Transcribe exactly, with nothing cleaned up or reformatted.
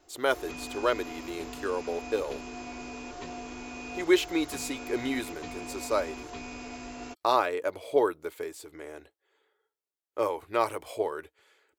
its methods to remedy the incurable ill. He wished me to seek amusement in society. I abhorred the face of man. Oh, not abhorred,